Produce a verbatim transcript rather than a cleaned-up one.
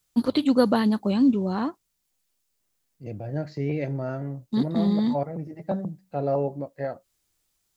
Yang putih juga banyak kok yang jual. Ya banyak sih emang. Cuman mm-hmm. orang di sini kan kalau kayak